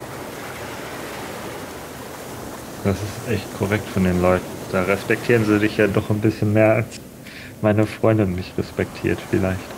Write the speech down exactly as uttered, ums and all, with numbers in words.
Das ist echt korrekt von den Leuten. Da respektieren sie dich ja doch ein bisschen mehr, als meine Freundin mich respektiert vielleicht.